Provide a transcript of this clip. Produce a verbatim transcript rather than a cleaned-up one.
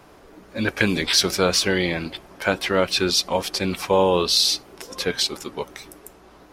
An appendix of the Assyrian Patriarchs often follows the text of the book.